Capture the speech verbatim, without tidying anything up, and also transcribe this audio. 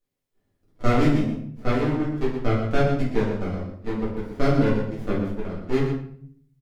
Kali ini, saya menceritakan tiga tahap yang berkesan dari kisah inspiratif